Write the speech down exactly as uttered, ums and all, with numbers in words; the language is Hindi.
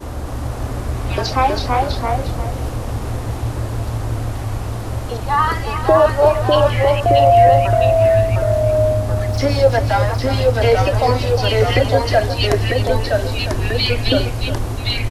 Try, try, try, try. अच्छा ये बताओ, अच्छा ये बताओ, ऐसी कौन सी चीज़ है जो चलती है, जो चलती है,